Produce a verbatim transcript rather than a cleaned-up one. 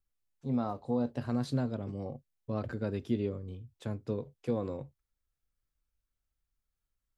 今こうやって話しながらもワークができるように、ちゃんと今日の